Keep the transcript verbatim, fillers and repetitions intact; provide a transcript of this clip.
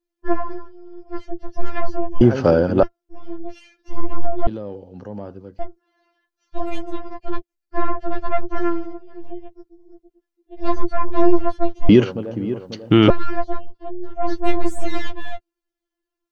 كيف لا لا عمره ما هتبقى كده. كبير كبير